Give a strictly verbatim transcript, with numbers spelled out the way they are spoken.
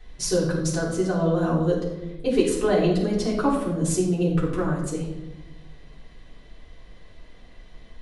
Circumstances, I'll allow that, if explained, may take off from the seeming impropriety.